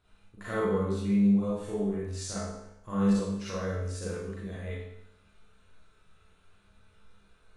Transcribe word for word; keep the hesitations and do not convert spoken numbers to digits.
The cowboy was leaning well forward in his saddle, eyes on the trail instead of looking ahead.